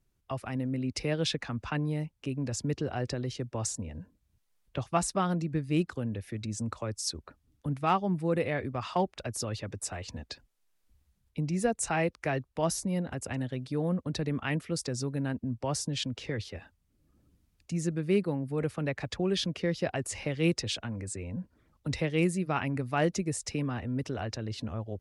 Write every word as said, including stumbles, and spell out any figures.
auf eine militärische Kampagne gegen das mittelalterliche Bosnien. Doch was waren die Beweggründe für diesen Kreuzzug? Und warum wurde er überhaupt als solcher bezeichnet? In dieser Zeit galt Bosnien als eine Region unter dem Einfluss der sogenannten Bosnischen Kirche. Diese Bewegung wurde von der katholischen Kirche als häretisch angesehen und Häresie war ein gewaltiges Thema im mittelalterlichen Europa.